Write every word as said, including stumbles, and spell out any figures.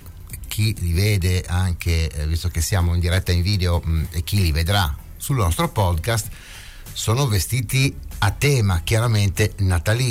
chi li vede anche, eh, visto che siamo in diretta in video, mh, e chi li vedrà sul nostro podcast, sono vestiti a tema chiaramente natalizio.